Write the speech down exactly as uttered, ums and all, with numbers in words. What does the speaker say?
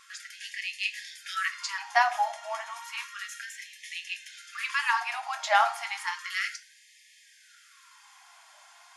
नहीं करेंगे और जनता को पूर्ण रूप से पुलिस का सहयोग देंगे। वहीं पर राहगीरों को जाम से निजात दिलाया।